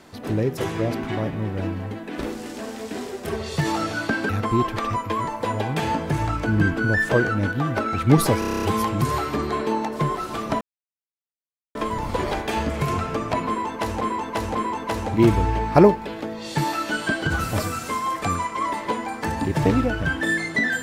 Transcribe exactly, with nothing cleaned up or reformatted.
Blades of grass provide no value. R B Total. Warum? Nö, ich bin noch voll Energie. Ich muss das jetzt tun. Lebe. Hallo? Achso. Lebt der wieder? Ja.